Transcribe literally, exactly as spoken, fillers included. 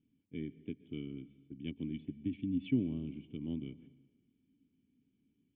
Et peut-être euh, c'est bien qu'on ait eu cette définition, hein, justement, de,